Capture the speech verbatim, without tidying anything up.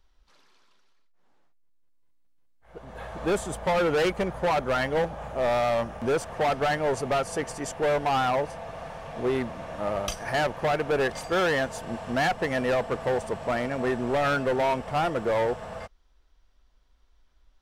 This is part of the Aiken Quadrangle. Uh, this quadrangle is about sixty square miles. We uh, have quite a bit of experience mapping in the Upper Coastal Plain, and we learned a long time ago